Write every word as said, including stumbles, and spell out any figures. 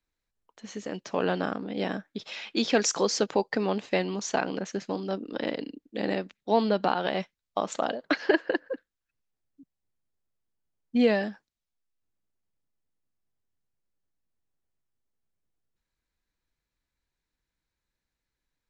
Das ist ein toller Name, ja. Ich, ich als großer Pokémon-Fan muss sagen, das ist wunder ein- eine wunderbare Auswahl. Ja,